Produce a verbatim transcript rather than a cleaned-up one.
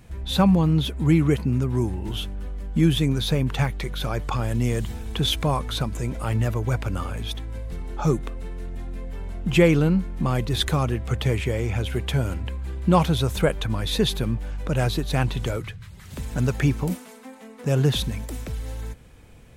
Someone's rewritten the rules, using the same tactics I pioneered to spark something I never weaponized: hope. Jalen, my discarded protégé, has returned, not as a threat to my system, but as its antidote. And the people? They're listening.